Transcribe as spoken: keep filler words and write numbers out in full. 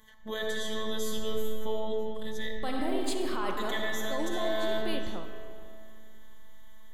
Where does your sort of fall? Is it? पंढरीची Haat, कौलांची Peth.